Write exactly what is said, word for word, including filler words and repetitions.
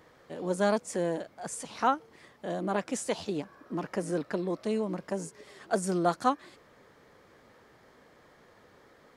وزارة الصحة مراكز صحية، مركز الكلوطي ومركز الزلاقة.